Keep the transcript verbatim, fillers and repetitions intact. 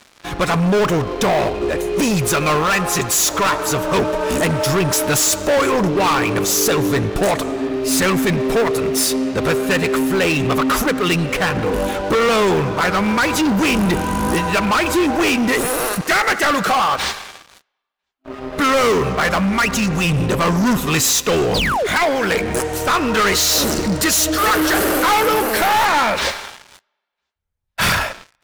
but a mortal dog that feeds on the rancid scraps of hope and drinks the spoiled wine of self-importance. Self-importance, the pathetic flame of a crippling candle, blown by the mighty wind, the mighty wind, damn it, Alucard! Blown by the mighty wind of a ruthless storm, howling, thunderous destruction, Alucard!